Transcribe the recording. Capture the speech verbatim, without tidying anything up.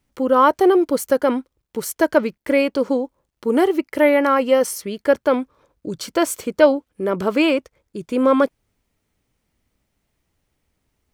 पुरातनं पुस्तकं पुस्तकविक्रेतुः पुनर्विक्रयणाय स्वीकर्तुम् उचितस्थितौ न भवेत् इति मम चिन्ता अस्ति।